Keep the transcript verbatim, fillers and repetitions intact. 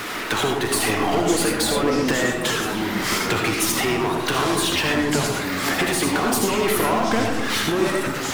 Da kommt jetzt das Thema Homosexualität, da gibt es das Thema Transgender. Hey, das sind ganz neue Fragen, die